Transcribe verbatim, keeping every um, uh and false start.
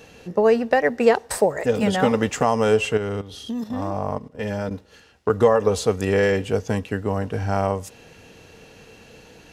boy, you better be up for it. Yeah, you there's know? going to be trauma issues, mm-hmm. um, and regardless of the age, I think you're going to have